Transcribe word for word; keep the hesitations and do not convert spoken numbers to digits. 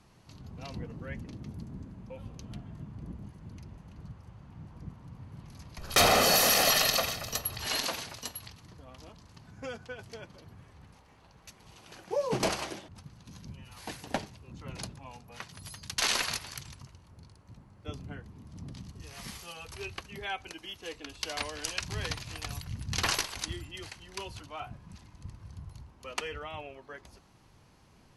Now I'm going to break it. Hopefully. Uh-huh. Woo! Yeah, we'll try this at home, but it doesn't hurt. Yeah, so if it, you happen to be taking a shower and it breaks, you know, you, you, you will survive. But later on when we're breaking